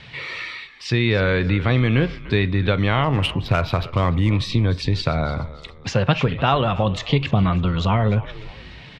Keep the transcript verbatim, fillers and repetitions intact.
Tu sais, euh, des vingt minutes, des, des demi-heures, moi je trouve que ça, ça se prend bien aussi, là, tu sais, ça... Ça dépend de quoi il parle, là, avoir du kick pendant deux heures, là.